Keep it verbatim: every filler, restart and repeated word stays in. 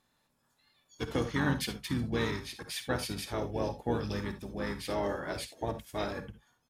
The coherence of two waves expresses how well correlated the waves are as quantified